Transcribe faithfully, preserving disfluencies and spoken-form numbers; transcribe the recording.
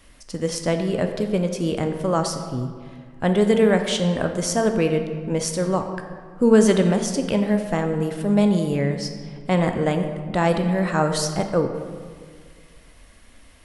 to the study of divinity and philosophy under the direction of the celebrated Mister Locke, who was a domestic in her family for many years and at length died in her house at Oath.